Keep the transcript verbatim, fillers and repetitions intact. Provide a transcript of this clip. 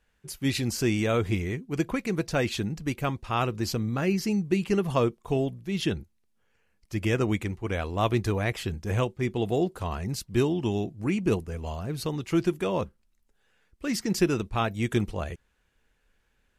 It's Vision C E O here with a quick invitation to become part of this amazing beacon of hope called Vision. Together we can put our love into action to help people of all kinds build or rebuild their lives on the truth of God. Please consider the part you can play.